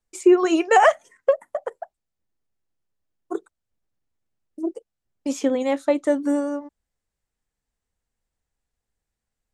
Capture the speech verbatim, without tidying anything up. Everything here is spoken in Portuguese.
Penicilina. Penicilina é feita de